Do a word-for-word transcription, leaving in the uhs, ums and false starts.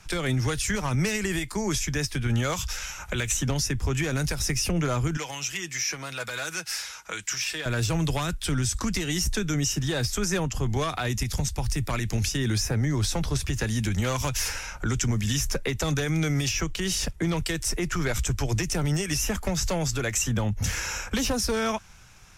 et une voiture à Méré-l'Évêco au sud-est de Niort. L'accident s'est produit à l'intersection de la rue de l'Orangerie et du chemin de la Balade. Euh, touché à la jambe droite, le scooteriste domicilié à Sauzet-Entrebois a été transporté par les pompiers et le SAMU au centre hospitalier de Niort. L'automobiliste est indemne mais choqué. Une enquête est ouverte pour déterminer les circonstances de l'accident. Les chasseurs